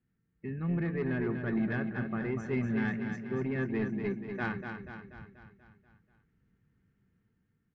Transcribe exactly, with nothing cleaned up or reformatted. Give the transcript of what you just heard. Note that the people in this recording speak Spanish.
El nombre de la localidad aparece en la historia desde ca.